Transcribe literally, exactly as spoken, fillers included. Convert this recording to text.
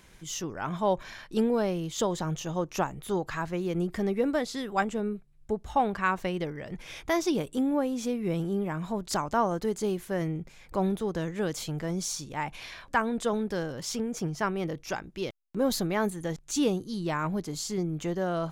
术，然后因为受伤之后转做咖啡业，你可能原本是完全不碰咖啡的人，但是也因为一些原因，然后找到了对这一份工作的热情跟喜爱，当中的心情上面的转变，有没有什么样子的建议啊，或者是你觉得